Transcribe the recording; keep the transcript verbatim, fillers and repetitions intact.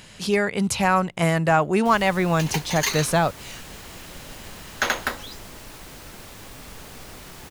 here in town, and uh, we want everyone to check this out.